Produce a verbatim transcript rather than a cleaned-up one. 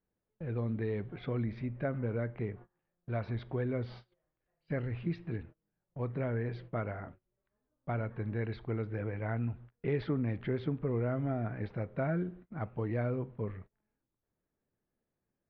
eh, donde solicitan, ¿verdad?, que las escuelas se registren otra vez para, para atender escuelas de verano. Es un hecho, es un programa estatal apoyado por